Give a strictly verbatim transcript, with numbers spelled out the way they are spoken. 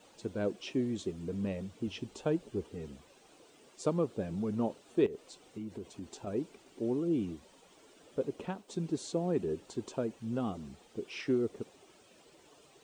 about choosing the men he should take with him. Some of them were not fit either to take or leave, but the captain decided to take none but sure